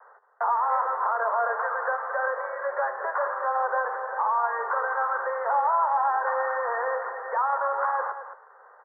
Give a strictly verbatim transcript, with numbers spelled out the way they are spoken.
हर हर शिव शंकर नीलकंठ गंगाधर आए शरणम तिहारे ज्ञान